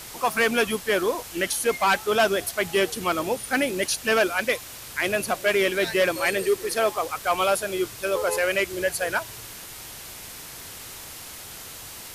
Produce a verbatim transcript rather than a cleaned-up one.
ఒక ఫ్రేమ్లో చూపారు. నెక్స్ట్ పార్ట్ టూలో అది ఎక్స్పెక్ట్ చేయొచ్చు మనము. కానీ నెక్స్ట్ లెవెల్ అంటే ఆయన సపరేట్గా ఎలివేట్ చేయడం, ఆయన చూపిస్తారు ఒక కమల్ హాసన్ చూపిస్తారు ఒక సెవెన్ ఎయిట్ మినిట్స్ అయినా